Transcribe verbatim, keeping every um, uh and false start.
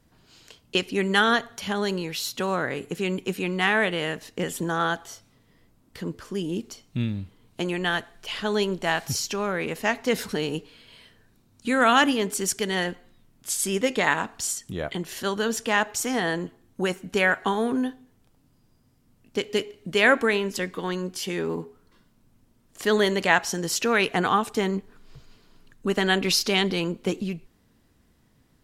if you're not telling your story, if you if your narrative is not complete mm. and you're not telling that story effectively, your audience is going to see the gaps yeah. and fill those gaps in with their own, th- th- their brains are going to fill in the gaps in the story, and often with an understanding that you